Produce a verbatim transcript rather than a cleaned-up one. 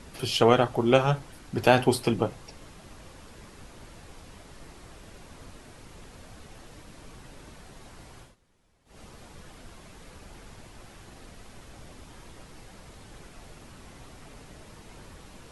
في الشوارع كلها بتاعت وسط البلد.